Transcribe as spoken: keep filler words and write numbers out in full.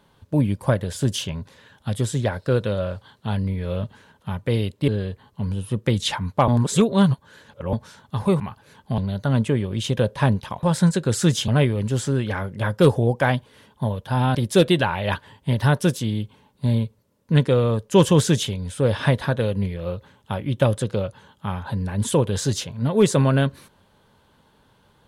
不愉快的事情啊，就是雅各的啊女儿啊被第我们就被强暴，我们十万啊会嘛哦呢，当然就有一些的探讨发生这个事情，那有人就是雅雅各活该哦，他得这地来呀，哎他自己哎那个做错事情，所以害他的女儿啊遇到这个啊很难受的事情。那为什么呢？